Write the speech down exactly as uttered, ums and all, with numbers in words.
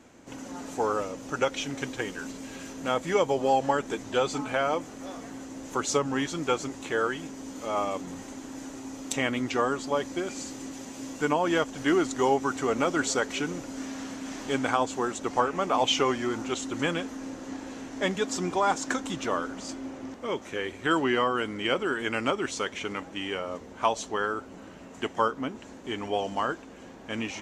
for uh, production containers. Now if you have a Walmart that doesn't have, for some reason doesn't carry um, canning jars like this, then all you have to do is go over to another section in the housewares department, I'll show you in just a minute, and get some glass cookie jars. Okay, here we are in the other in another section of the uh, houseware department in Walmart, and as you